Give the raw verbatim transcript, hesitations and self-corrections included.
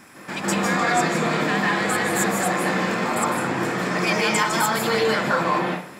Okay, now tell us when you went purple.